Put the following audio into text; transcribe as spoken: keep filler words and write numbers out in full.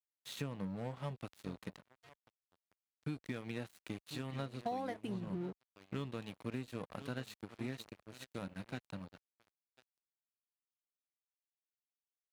師匠の猛反発を受けた。風紀を乱す劇場などというものをロンドンにこれ以上新しく増やしてほしくはなかったのだ。